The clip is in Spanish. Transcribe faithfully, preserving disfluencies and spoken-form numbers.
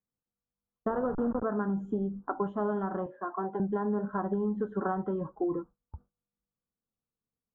largo tiempo permanecí, apoyado en la reja, contemplando el jardín susurrante y oscuro.